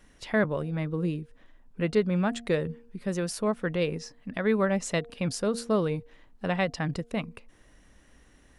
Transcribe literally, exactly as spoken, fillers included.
Terrible, you may believe, but it did me much good, because it was sore for days, and every word I said came so slowly that I had time to think.